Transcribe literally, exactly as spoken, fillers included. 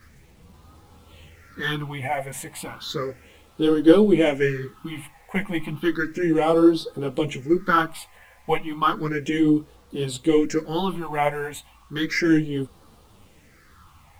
And we have a success. So there we go. We have a, we've quickly configured three routers and a bunch of loopbacks. What you might want to do is go to all of your routers, make sure you